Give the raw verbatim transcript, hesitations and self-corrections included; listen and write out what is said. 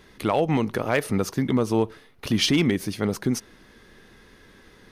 glauben und greifen. Das klingt immer so klischeemäßig, wenn das Künstler